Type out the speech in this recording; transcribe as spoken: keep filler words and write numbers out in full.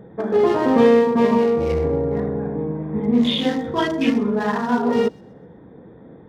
And it's just what you allow.